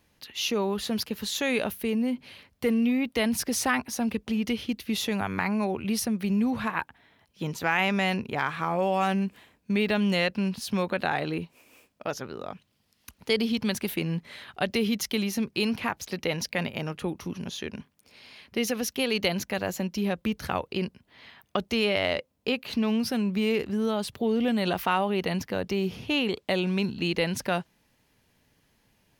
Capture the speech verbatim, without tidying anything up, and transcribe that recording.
show, som skal forsøge at finde den nye danske sang, som kan blive det hit, vi synger mange år, ligesom vi nu har Jens Vejmann, Jeg er havren, Midt om natten, Smuk og dejlig, og så videre. Det er det hit, man skal finde, og det hit skal ligesom indkapsle danskerne anno to tusind og sytten. Det er så forskellige danskere, der sendt de her bidrag ind, og det er ikke nogen sådan videre sprudlende eller farverige danskere, det er helt almindelige danskere.